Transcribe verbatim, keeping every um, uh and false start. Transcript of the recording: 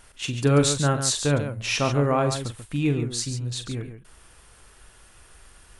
She durst not stir, and shut her eyes for fear of seeing the spirit.